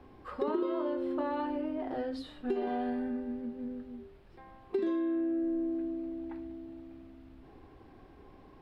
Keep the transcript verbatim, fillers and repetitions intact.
qualify as friends.